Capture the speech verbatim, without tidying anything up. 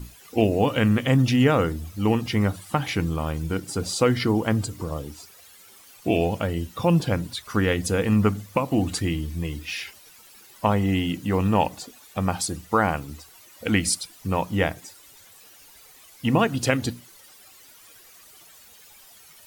Or an N G O launching a fashion line that's a social enterprise. Or a content creator in the bubble tea niche, that is you're not a massive brand, at least not yet. You might be tempted